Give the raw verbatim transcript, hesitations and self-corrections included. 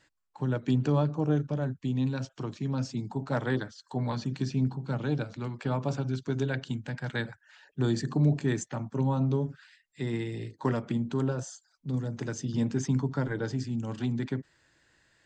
Colapinto va a correr para Alpine en las próximas cinco carreras. ¿Cómo así que cinco carreras? Luego, ¿qué va a pasar después de la quinta carrera? Lo dice como que están probando eh, Colapinto las, durante las siguientes cinco carreras y si no rinde, ¿qué?